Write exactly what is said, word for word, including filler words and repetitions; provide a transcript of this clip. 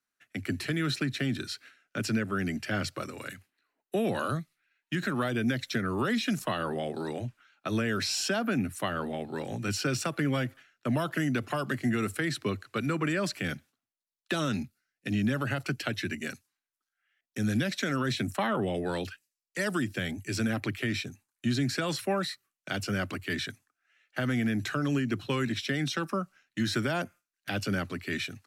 and continuously changes. That's a never-ending task, by the way. Or you could write a next-generation firewall rule, a layer seven firewall rule that says something like the marketing department can go to Facebook, but nobody else can. Done. And you never have to touch it again. In the next-generation firewall world, everything is an application. Using Salesforce, that's an application. Having an internally deployed Exchange server, use of that, that's an application.